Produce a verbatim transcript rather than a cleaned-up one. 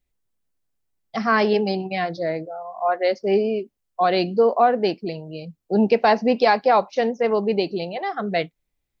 हाँ, ये मेन में आ जाएगा। और ऐसे ही और एक दो और देख लेंगे, उनके पास भी क्या क्या ऑप्शन है वो भी देख लेंगे ना हम बैठ।